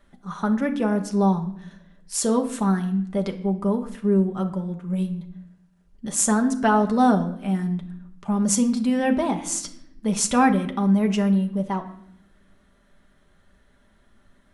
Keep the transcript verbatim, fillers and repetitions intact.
a hundred yards long, so fine that it will go through a gold ring. The sons bowed low, and, promising to do their best, they started on their journey without